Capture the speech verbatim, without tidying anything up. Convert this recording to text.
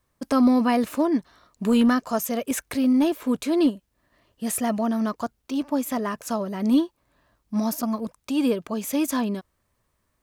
यो त mobile phone भुइँमा खसेर स्क्रिन नै फुट्यो नि। यसलाई बनाउन कति पैसा लाग्छ होला नि? मसँग उति धेर पैसै छैन।